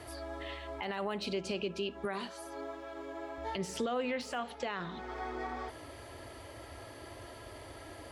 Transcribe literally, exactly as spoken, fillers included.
And I want you to take a deep breath and slow yourself down.